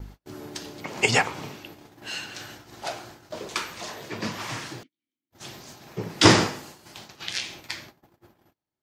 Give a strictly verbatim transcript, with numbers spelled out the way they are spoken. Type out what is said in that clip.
Y ya.